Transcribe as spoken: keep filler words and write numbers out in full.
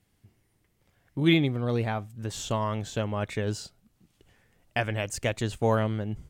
We didn't even really have the song so much as Evan had sketches for him, and